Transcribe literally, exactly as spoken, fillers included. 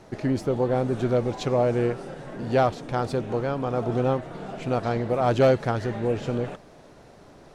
Kuyinchda bo'lganda juda bir chiroyli, yaxshi konsert bo'lgan. Mana bugun ham shunaqangi bir ajoyib konsert bo'lishini